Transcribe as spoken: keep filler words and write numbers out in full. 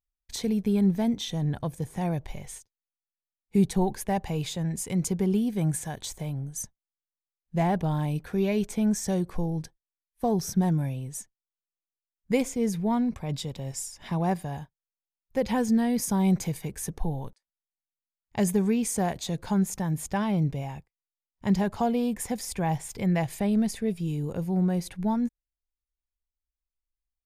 actually the invention of the therapist, who talks their patients into believing such things, thereby creating so-called false memories. This is one prejudice, however, that has no scientific support, as the researcher Constance Steinberg and her colleagues have stressed in their famous review of almost one